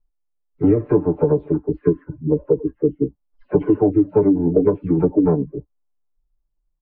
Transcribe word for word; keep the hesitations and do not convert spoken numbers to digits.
Ja chcę zostawać tylko w na statystycznych. To są historii wzbogacić w dokumenty.